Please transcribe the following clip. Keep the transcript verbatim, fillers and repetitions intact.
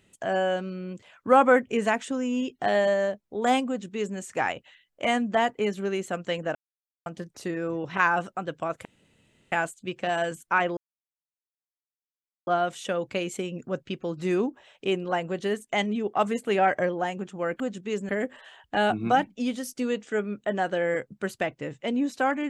um, Robert is actually a language business guy. And that is really something that I wanted to have on the podcast, because I love showcasing what people do in languages. And you obviously are a language worker, language business, uh, mm-hmm. but you just do it from another perspective. And you started